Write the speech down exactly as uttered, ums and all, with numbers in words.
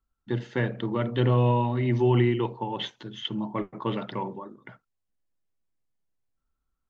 Perfetto, guarderò i voli low cost, insomma qualcosa trovo allora.